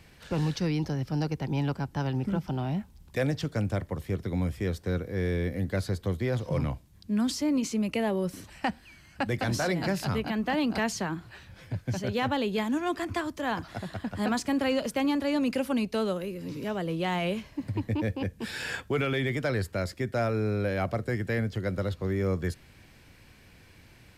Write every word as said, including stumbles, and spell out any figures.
Con mucho viento de fondo que también lo captaba el micrófono, ¿eh? ¿Te han hecho cantar, por cierto, como decía Esther, eh, en casa estos días o no? No sé ni si me queda voz. ¿De cantar o sea, en casa? De cantar en casa. O sea, ya vale, ya. No, no, canta otra. Además que han traído, este año han traído micrófono y todo. Y ya vale, ya, ¿eh? Bueno, Leire, ¿qué tal estás? ¿Qué tal, aparte de que te hayan hecho cantar, has podido... Des